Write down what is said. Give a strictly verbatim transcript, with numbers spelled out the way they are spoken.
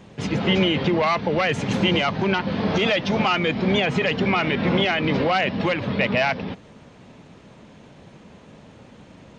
sitini ikiwa hapo, Y sitini hakuna. Ile chuma ametumia, sile chuma ametumia ni Y twelve peke yake.